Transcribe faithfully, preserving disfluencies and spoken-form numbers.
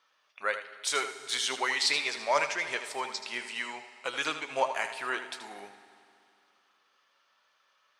Right. So, so what you're saying is monitoring headphones give you a little bit more accurate to